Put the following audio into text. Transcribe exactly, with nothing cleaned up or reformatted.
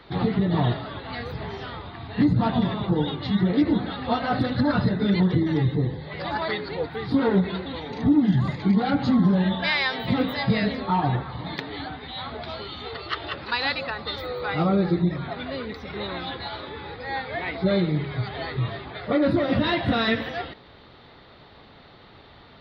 Take them out. This party is for children. Even under twenty-one said don't even be here. So please, if you have children, take them out. My daddy can testify. I'm always looking. Okay, so it's high time.